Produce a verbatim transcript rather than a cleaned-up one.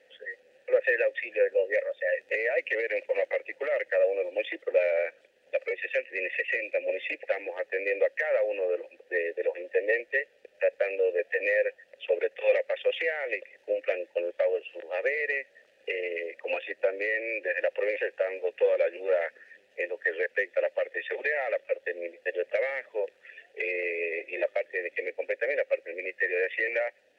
Sí, va a ser el auxilio del gobierno. O sea, eh, hay que ver en forma particular cada uno de los municipios. La, la provincia de Salta tiene sesenta municipios. Estamos atendiendo a cada uno de los, de, de los intendentes, tratando de tener sobre todo la paz social y que cumplan con el pago de sus haberes. Eh, como así también desde la provincia está dando toda la ayuda en lo que respecta a la parte de seguridad, la parte del Ministerio de Trabajo eh, y la parte de que me compete a mí, la parte del Ministerio de Hacienda,